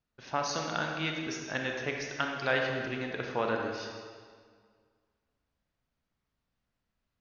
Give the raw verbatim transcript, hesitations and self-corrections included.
Fassung angeht, ist eine Textangleichung dringend erforderlich.